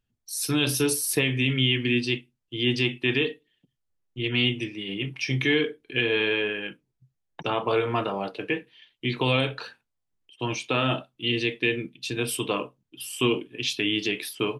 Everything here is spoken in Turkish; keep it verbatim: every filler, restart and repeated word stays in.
Sınırsız sevdiğim yiyebilecek yiyecekleri yemeyi dileyeyim. Çünkü e, daha barınma da var tabii. İlk olarak sonuçta yiyeceklerin içinde su da su işte yiyecek su.